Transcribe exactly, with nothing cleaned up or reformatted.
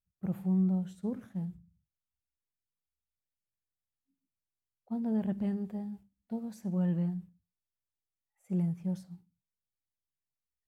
profundos surge cuando de repente todo se vuelve silencioso.